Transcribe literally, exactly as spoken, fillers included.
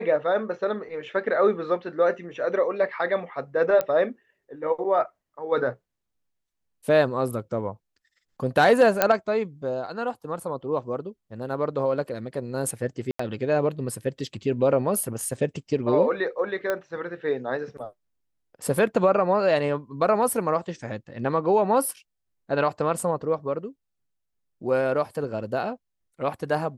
فاهم، بس انا م- مش فاكر قوي بالظبط دلوقتي، مش قادر اقول لك حاجه محدده، فاهم، اللي هو هو ده. فاهم قصدك طبعا. كنت عايز اسالك طيب، آه، انا رحت مرسى مطروح برضو، يعني انا برضو هقول لك الاماكن اللي انا سافرت فيها قبل كده. انا برضو ما سافرتش كتير بره مصر، بس سافرت كتير اه جوه. قول لي قول لي كده، انت سافرت فين؟ عايز اسمع. سافرت بره مصر، يعني بره مصر ما روحتش في حته، انما جوه مصر انا رحت مرسى مطروح برضو، ورحت الغردقه، رحت دهب